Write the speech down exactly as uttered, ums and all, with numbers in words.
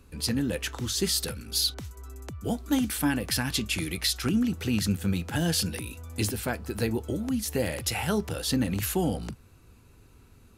in electrical systems. What made FANUC's attitude extremely pleasing for me personally is the fact that they were always there to help us in any form.